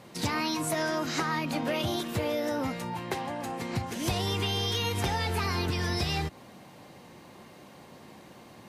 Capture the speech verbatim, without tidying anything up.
Trying so hard to break through. Maybe it's your time to live.